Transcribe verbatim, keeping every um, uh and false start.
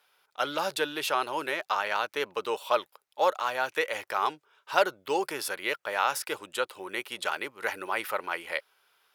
اللہ جل شانہ نے آیاتِ بدء و خلق اور آیاتِ احکام ہر دو کے ذریعے قیاس کے حجت ہونے کی جانب رہنمائی فرمائی ہے۔